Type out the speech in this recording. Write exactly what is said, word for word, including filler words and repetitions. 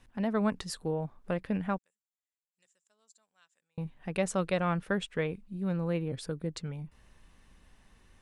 I never went to school, but I couldn't help it. And if the fellows don't laugh at me, I guess I'll get on first rate. You and the lady are so good to me.